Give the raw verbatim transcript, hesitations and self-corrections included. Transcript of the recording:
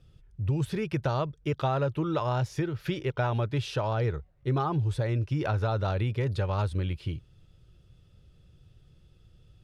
دوسری کتاب اِقالَۃُ العاثر فی اِقامۃِ الشَّعائِر امام حسین کی عزاداری کے جواز میں لکھی۔